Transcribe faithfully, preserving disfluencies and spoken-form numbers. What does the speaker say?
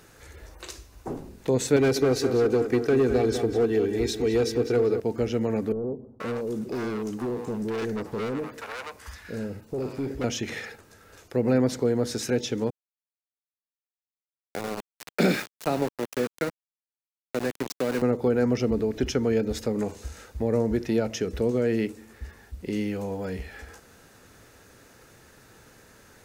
To sve ne smije da se dovede u pitanje, da li smo bolji ili nismo, jesmo, treba da pokažemo na dolu, u direktnom duelu na terenu. Pored tih naših problema s kojima se srećemo samog početka, na nekim stvarima na koje ne možemo da utičemo, jednostavno moramo biti jači od toga i, i ovaj,